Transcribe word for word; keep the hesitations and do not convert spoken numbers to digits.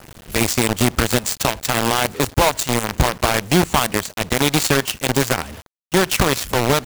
A C M G Presents TalkTown Live is brought to you in part by Viewfinders Identity Search and Design, your choice for web